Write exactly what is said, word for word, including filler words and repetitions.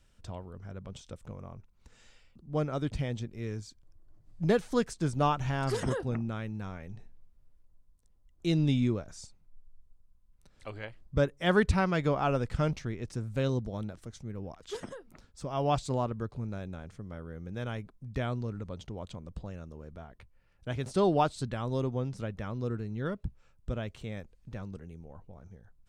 hotel room, had a bunch of stuff going on. One other tangent is Netflix does not have Brooklyn Nine-Nine in the U S Okay. But every time I go out of the country, it's available on Netflix for me to watch. So I watched a lot of Brooklyn Nine-Nine from my room, and then I downloaded a bunch to watch on the plane on the way back. And I can still watch the downloaded ones that I downloaded in Europe, but I can't download any more while I'm here.